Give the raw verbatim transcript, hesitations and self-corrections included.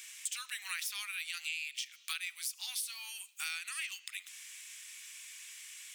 disturbing when I saw it at a young age, but it was also uh, an eye-opening.